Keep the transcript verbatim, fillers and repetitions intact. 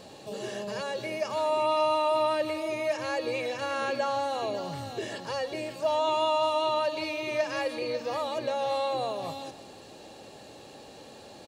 علی عالی علی اعلی علی والی علی والا